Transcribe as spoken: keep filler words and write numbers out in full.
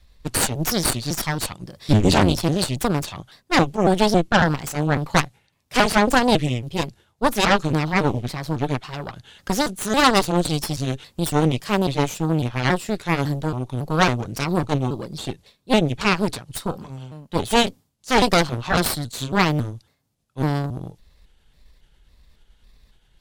前置期是超长的。你想你前置期这么长，那你不如就是爆买三万块，开箱在那片影片，我只要可能花个五个小时我就可以拍完。可是资料的收集，其实你除了你看那些书，你还要去看很多可能国外的文章或者更多的文献，因为你怕会讲错嘛。嗯、对，所以这一个很耗时之外呢，嗯。